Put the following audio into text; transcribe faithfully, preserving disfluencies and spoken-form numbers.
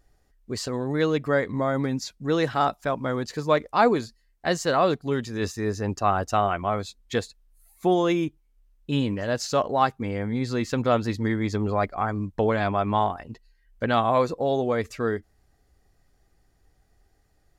with some really great moments, really heartfelt moments. Because, like, I was, as I said, I was glued to this this entire time. I was just fully in, and it's not like me. I'm usually, sometimes these movies, I'm like, I'm bored out of my mind. But no, I was all the way through.